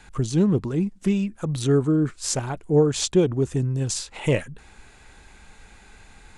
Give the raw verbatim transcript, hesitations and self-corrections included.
Presumably, the observer sat or stood within this head.